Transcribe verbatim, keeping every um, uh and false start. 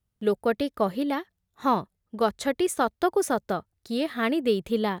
ଲୋକଟି କହିଲା, ହଁ, ଗଛଟି ସତକୁ ସତ କିଏ ହାଣି ଦେଇଥିଲା ।